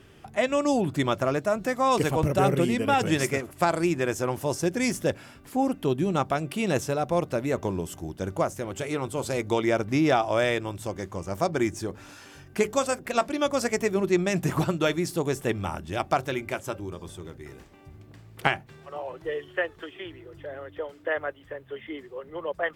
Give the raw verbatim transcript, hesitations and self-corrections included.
E non ultima tra le tante cose, con tanto di immagine che fa ridere se non fosse triste, furto di una panchina e se la porta via con lo scooter. Qua stiamo, cioè io non so se è goliardia o è non so che cosa. Fabrizio, che cosa, la prima cosa che ti è venuta in mente quando hai visto questa immagine, a parte l'incazzatura, posso capire? Eh. No, il senso civico, cioè c'è un tema di senso civico, ognuno pensa